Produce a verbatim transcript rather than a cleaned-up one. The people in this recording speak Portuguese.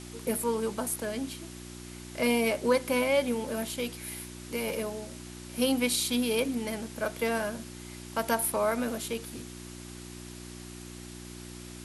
evoluiu bastante. É, o Ethereum, eu achei que é, eu reinvesti ele, né, na própria plataforma, eu achei que